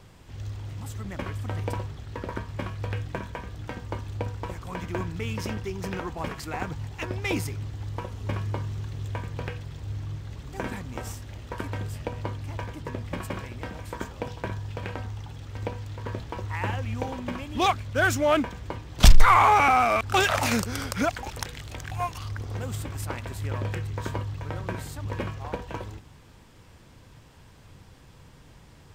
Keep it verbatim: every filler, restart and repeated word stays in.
Must remember it for later. They're going to do amazing things in the robotics lab. Amazing! Know what I miss? Kittens. Can't get them in Pennsylvania, that's for sure. Al, you mini... Look! There's one! Ah! Most of the scientists here are British, but only some of them are...